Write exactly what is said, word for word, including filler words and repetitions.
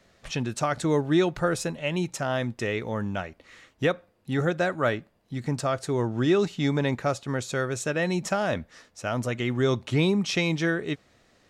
option to talk to a real person anytime, day or night. Yep, you heard that right. You can talk to a real human in customer service at any time. Sounds like a real game changer if